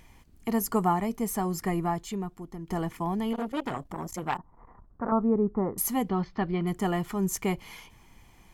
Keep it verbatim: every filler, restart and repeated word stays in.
Razgovarajte sa uzgajivačima putem telefona ili video poziva. Provjerite sve dostavljene telefonske